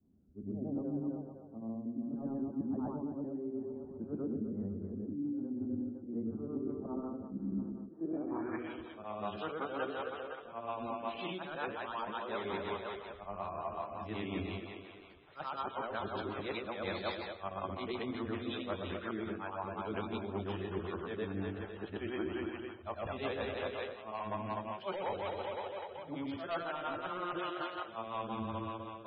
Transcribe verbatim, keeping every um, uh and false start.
With him, um, now the I would say the good thing is that even they could um,